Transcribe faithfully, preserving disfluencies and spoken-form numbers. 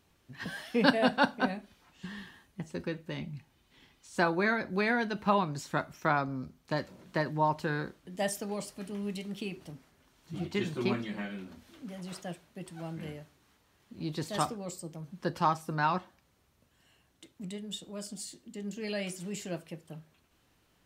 yeah, yeah. That's a good thing. So where where are the poems from, from that that Walter? That's the worst, but we didn't keep them. You didn't just the keep one you had in them. Yeah, just that bit of one yeah. there. You just that's the worst of them. To toss them out. We didn't wasn't didn't realize that we should have kept them.